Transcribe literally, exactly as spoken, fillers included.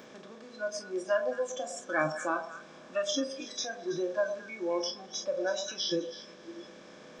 W drugiej w nocy nieznany wówczas sprawca we wszystkich trzech budynkach wybił łącznie czternaście szyb